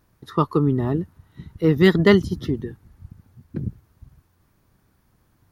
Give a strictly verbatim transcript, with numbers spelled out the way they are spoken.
Le territoire communal est vers d'altitude.